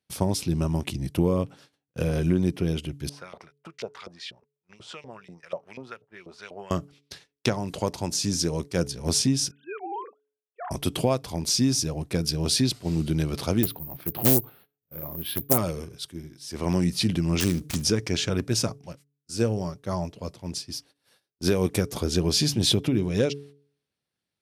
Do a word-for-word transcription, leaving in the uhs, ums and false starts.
enfance, les mamans qui nettoient, euh, le nettoyage de Pessah, toute la tradition. Nous sommes en ligne. Alors, vous nous appelez au zéro un quarante-trois trente-six zéro quatre zéro six, quarante-trois trente-six zéro quatre zéro six pour nous donner votre avis. Est-ce qu'on en fait trop? Alors, je ne sais pas, euh, est-ce que c'est vraiment utile de manger une pizza cachère les Pessah? Bref, zéro un quarante-trois trente-six zéro quatre zéro six, mais surtout les voyages.